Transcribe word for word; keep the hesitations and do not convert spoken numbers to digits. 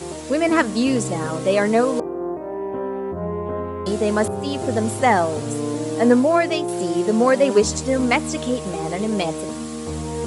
Women have views now. They are no longer. They must see for themselves. And the more they see, the more they wish to domesticate men and emancipate